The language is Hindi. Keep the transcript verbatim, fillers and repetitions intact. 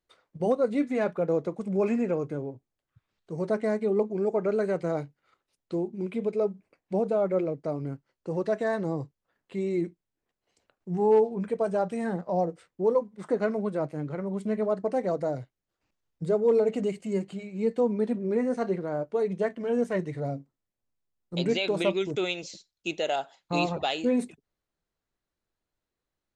बहुत अजीब बिहेव कर रहे होते हैं, कुछ बोल ही नहीं रहे होते हैं वो। तो होता क्या है कि उन लोग उन लोग को डर लग जाता है, तो उनकी मतलब बहुत ज़्यादा डर लगता है उन्हें। तो होता क्या है ना कि वो उनके पास जाते हैं और वो लोग उसके घर में घुस जाते हैं। घर में घुसने के बाद पता क्या होता है, जब वो लड़की देखती है कि ये तो मेरे मेरे जैसा दिख रहा है, पूरा एग्जैक्ट मेरे जैसा ही दिख रहा है, एग्जैक्ट नृत्य सब बिल्कुल कुछ। ट्विंस की तरह। हाँ क्योंकि हाँ, भाई तो इस